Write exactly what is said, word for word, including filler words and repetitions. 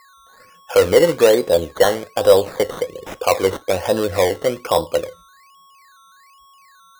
Her middle grade and young adult fiction is published by Henry Holt and Company.